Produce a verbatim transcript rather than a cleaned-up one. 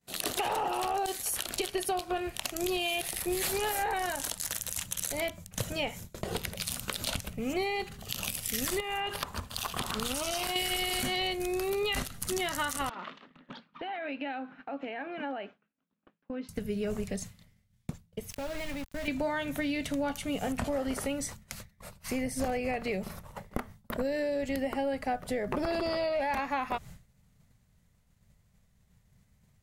Oh, let's get this open. Yeah, yeah, yeah, yeah, yeah, yeah, haha. There we go. Okay, I'm gonna like pause the video because it's probably gonna be pretty boring for you to watch me untwirl these things. See, this is all you gotta do. Blue to the helicopter. Blue, ah, ha, ha.